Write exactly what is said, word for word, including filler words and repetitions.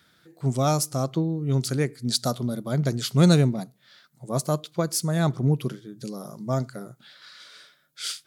Cumva statul, eu înțeleg că nici statul nu are bani, dar nici noi nu avem bani. Cumva statul poate să mai ia împrumuturi de la banca